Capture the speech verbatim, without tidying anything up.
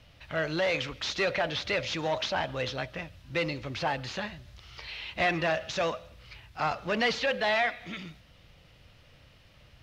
Her legs were still kind of stiff. She walked sideways like that, bending from side to side. And uh, so uh, when they stood there,